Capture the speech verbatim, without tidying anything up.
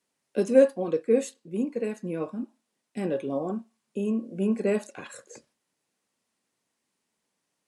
It wurdt oan de kust wynkrêft njoggen en it lân yn wynkrêft acht.